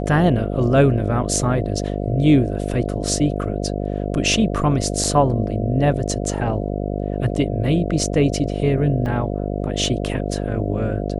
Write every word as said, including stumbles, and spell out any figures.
Diana, alone of outsiders, knew the fatal secret, but she promised solemnly never to tell, and it may be stated here and now that she kept her word.